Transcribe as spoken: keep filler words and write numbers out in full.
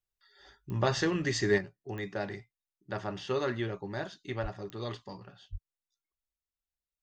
Va ser un dissident, unitari, defensor del lliure comerç i benefactor dels pobres.